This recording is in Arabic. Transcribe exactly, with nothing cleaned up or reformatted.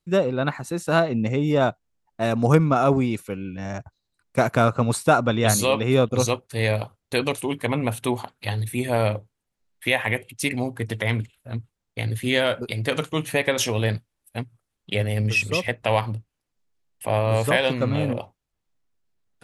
ده اللي انا حاسسها ان هي آه، مهمه قوي في ال- ك- ك- كمستقبل، يعني اللي بالظبط هي دراسه. بالظبط، هي تقدر تقول كمان مفتوحة، يعني فيها فيها حاجات كتير ممكن تتعمل، فاهم؟ يعني فيها، ب- يعني تقدر تقول فيها كذا شغلانة، فاهم؟ يعني مش مش بالظبط. حتة واحدة. بالظبط ففعلا كمان. آه،